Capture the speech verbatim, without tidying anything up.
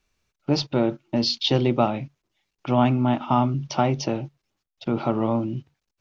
whispered Miss Jellyby, drawing my arm tighter through her own.